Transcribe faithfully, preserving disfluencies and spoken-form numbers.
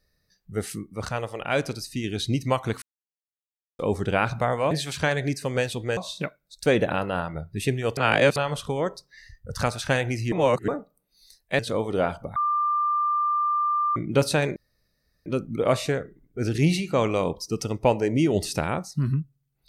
We, we gaan ervan uit dat het virus niet makkelijk overdraagbaar was. Het is waarschijnlijk niet van mens op mens. Ja. Dat is de tweede aanname. Dus je hebt nu al A F aannames gehoord. Het gaat waarschijnlijk niet hier morgen. En het is overdraagbaar. Dat zijn... Dat, als je het risico loopt dat er een pandemie ontstaat... Mm-hmm.